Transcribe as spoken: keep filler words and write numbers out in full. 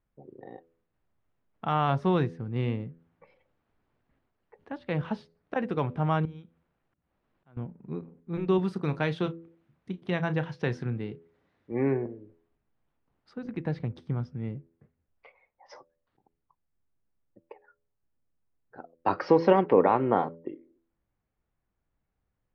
ね。ああ、そうですよね。確かに走ったりとかもたまに、あの、う運動不足の解消的な感じで走ったりするんで、うん。そういう時確かに効きますね。そうだっけな。爆走スランプをランナーっていう。